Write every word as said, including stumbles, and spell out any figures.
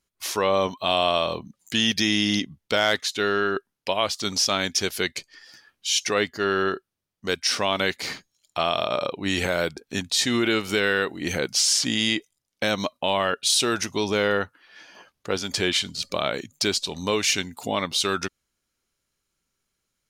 from uh, B D, Baxter, Boston Scientific, Stryker, Medtronic. Uh, we had Intuitive there. We had C M R Surgical there. Presentations by Distal Motion, Quantum Surgical.